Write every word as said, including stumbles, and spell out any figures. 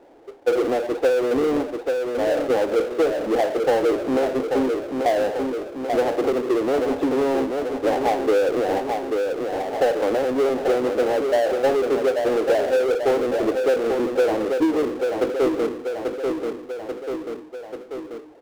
doesn't necessarily mean necessarily uh, you know, just sick. You have to call the emergency. Uh, you have to go into the emergency room. You don't have to, you know, have to, you know, call for an ambulance or anything like that. The only suggestion is that, hey, according to the schedule we set on the student, the patient, the patient, the patient, the patient.